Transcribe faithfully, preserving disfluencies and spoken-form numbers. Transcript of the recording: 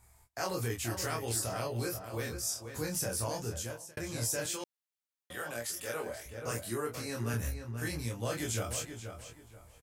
Elevate your travel style with Quince. Quince has all the jet-setting essentials for your next getaway, like European linen, premium luggage options,